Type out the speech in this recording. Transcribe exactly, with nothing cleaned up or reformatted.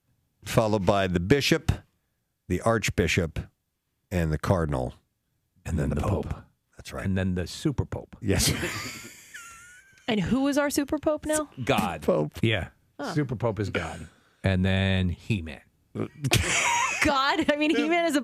followed by the bishop, the archbishop, and the cardinal, and, and then, then the, the pope. pope. That's right. And then the super pope. Yes. And who is our super pope now? God. Pope. Yeah. Huh. Super pope is God. And then He-Man. God? I mean, He-Man is a